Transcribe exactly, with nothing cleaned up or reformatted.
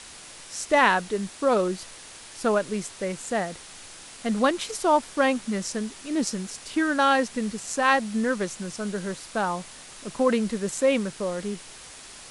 stabbed and froze, so at least they said. And when she saw frankness and innocence tyrannized into sad nervousness under her spell, according to the same authority,